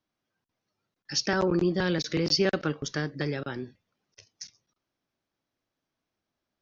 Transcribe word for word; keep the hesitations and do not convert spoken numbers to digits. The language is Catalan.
Està unida a l'església pel costat de llevant.